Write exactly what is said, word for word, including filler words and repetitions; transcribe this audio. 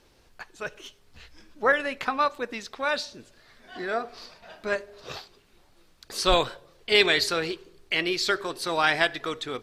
I was like, where do they come up with these questions? You know? But, so, anyway, so he, and he circled, so I had to go to a